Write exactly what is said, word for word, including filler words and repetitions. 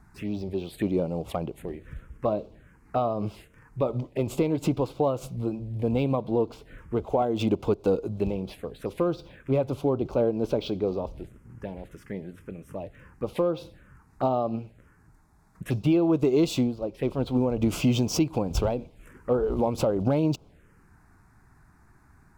if you're using Visual Studio, and it will find it for you. But um, but in standard C plus plus, the, the name up looks requires you to put the, the names first. So first, we have to forward declare, and this actually goes off the, down off the screen, it's been on the slide. But first, um, to deal with the issues, like say for instance, we want to do fusion sequence, right? Or well, I'm sorry, range.